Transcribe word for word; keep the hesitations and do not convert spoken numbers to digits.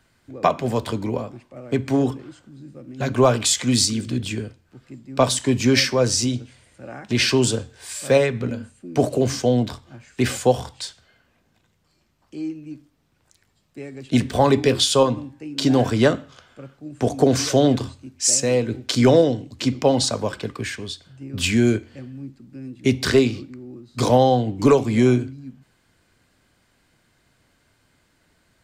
pas pour votre gloire, mais pour la gloire exclusive de Dieu. Parce que Dieu choisit les choses faibles pour confondre les fortes. Il prend les personnes qui n'ont rien pour confondre celles qui ont, qui pensent avoir quelque chose. Dieu est très grand, glorieux.